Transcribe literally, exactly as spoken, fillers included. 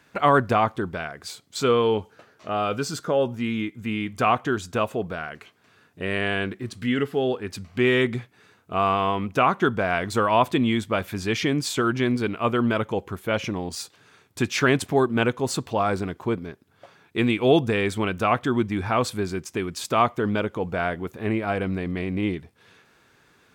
Our doctor bags. So uh, this is called the the doctor's duffel bag, and it's beautiful. It's big. Um, doctor bags are often used by physicians, surgeons, and other medical professionals to transport medical supplies and equipment. In the old days, when a doctor would do house visits, they would stock their medical bag with any item they may need.